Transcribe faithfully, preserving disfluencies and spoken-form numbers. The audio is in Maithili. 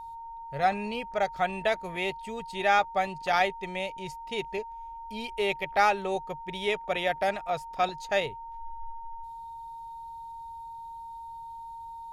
रन्नी प्रखण्डक वेचूचिरा पञ्चायतमे स्थित ई एकटा लोकप्रिय पर्यटन स्थल छै।